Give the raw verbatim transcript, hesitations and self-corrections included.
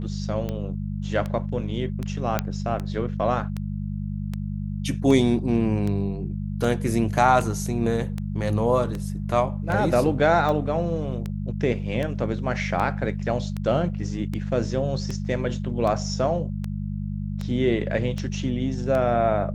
produção de aquaponia com tilápia, sabe? Você já ouviu falar? Tipo em, em tanques em casa, assim, né? Menores e tal. Nada, é alugar, alugar um, um terreno, talvez uma chácara, criar uns tanques e, e fazer um sistema de tubulação que a gente utiliza